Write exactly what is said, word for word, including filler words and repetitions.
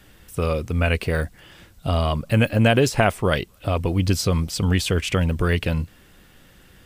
the the Medicare, um, and and that is half right. Uh, but we did some some research during the break, and